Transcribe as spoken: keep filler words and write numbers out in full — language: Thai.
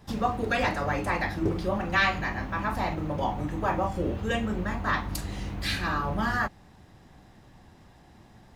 คิดว่ากูก็อยากจะไว้ใจแต่คือมึงคิดว่ามันง่ายขนาดนั้นปะถ้าแฟนมึงมาบอกมึงทุกวันว่าโหเพื่อนมึงแม่งแบบขาวมาก